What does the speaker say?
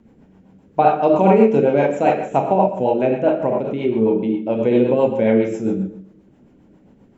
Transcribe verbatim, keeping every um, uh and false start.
But according to the website, support for landed property will be available very soon.